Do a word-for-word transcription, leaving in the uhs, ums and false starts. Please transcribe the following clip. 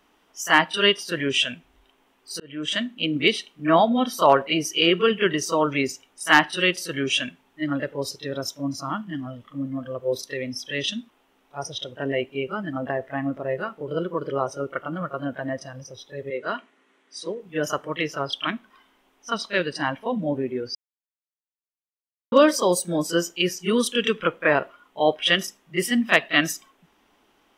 Saturate solution. Solution in which no more salt is able to dissolve is saturate solution. നിങ്ങളുടെ positive response ആണ് നിങ്ങൾക്ക് മുന്നോട്ടുള്ള positive inspiration. Class ഇഷ്ടപ്പെട്ടാൽ like ചെയ്യുക, നിങ്ങളുടെ അഭിപ്രായങ്ങൾ പറയുക. കൂടുതൽ കൂടുതൽ ക്ലാസ്സുകൾ പെട്ടെന്ന് പെട്ടെന്ന് കിട്ടാൻ ചാനൽ സബ്സ്ക്രൈബ് ചെയ്യുക. So your support is our strength. Subscribe the channel for more videos. Reverse osmosis is used to prepare options, disinfectants,